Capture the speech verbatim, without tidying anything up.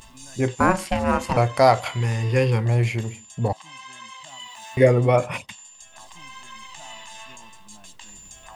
Des Ah, c'est pouces, rare. d'accord, mais j'ai jamais vu. Bon, également.